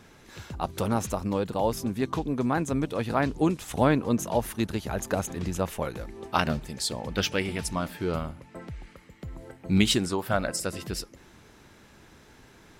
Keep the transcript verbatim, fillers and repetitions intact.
Ab Donnerstag neu draußen. Wir gucken gemeinsam mit euch rein und freuen uns auf Friedrich als Gast in dieser Folge. I don't think so. Und das spreche ich jetzt mal für mich insofern, als dass ich das